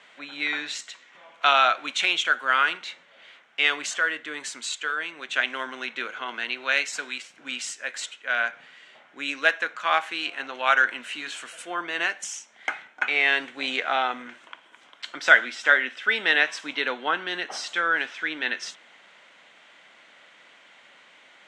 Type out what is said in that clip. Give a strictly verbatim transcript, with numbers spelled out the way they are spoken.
We used, uh, we changed our grind, and we started doing some stirring, which I normally do at home anyway. So we we uh, we let the coffee and the water infuse for four minutes, and we um, I'm sorry, we started three minutes. We did a one minute stir and a three minute stir.